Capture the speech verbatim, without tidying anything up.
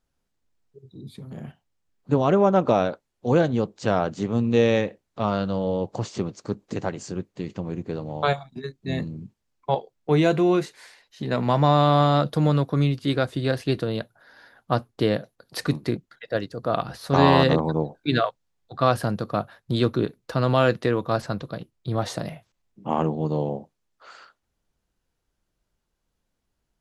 そうですよね。でもあれはなんか、親によっちゃ自分で、あの、コスチューム作ってたりするっていう人もいるけども、はい、全然。うん。お親同士のママ友のコミュニティがフィギュアスケートにあって作ってくれたりとか、そああ、なれ、るほど。好きなお母さんとかによく頼まれてるお母さんとかいましたね。なるほど。